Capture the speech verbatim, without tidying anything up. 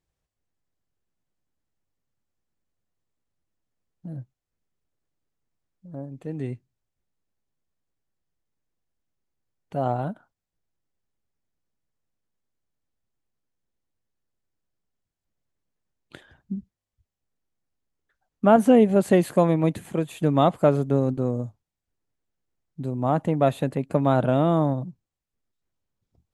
É, é, entendi. Tá. Mas aí vocês comem muito frutos do mar por causa do, do, do mar? Tem bastante aí camarão.